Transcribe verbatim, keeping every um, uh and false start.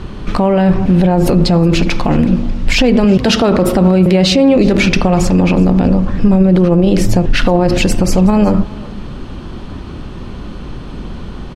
Szkole wraz z oddziałem przedszkolnym. Przejdą do szkoły podstawowej w Jasieniu i do przedszkola samorządowego. Mamy dużo miejsca, szkoła jest przystosowana.